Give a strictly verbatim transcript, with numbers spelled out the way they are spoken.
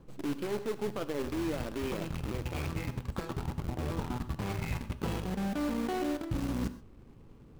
¿Y quién se ocupa del día a día?